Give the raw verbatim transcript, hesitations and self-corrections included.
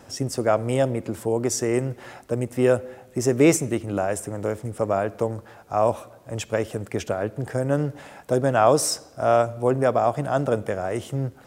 Es sind sogar mehr Mittel vorgesehen, damit wir diese wesentlichen Leistungen der öffentlichen Verwaltung auch entsprechend gestalten können. Darüber hinaus äh, wollen wir aber auch in anderen Bereichen